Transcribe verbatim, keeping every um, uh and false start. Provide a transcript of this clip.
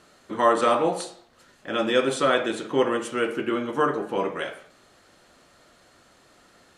horizontals, and on the other side there's a quarter inch thread for doing a vertical photograph.